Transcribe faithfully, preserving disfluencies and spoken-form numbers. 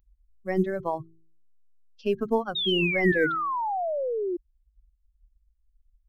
renderable, capable of being rendered.